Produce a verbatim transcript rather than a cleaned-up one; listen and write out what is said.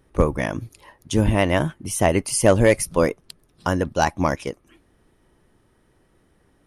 program, Johanna decided to sell her exploit on the black market.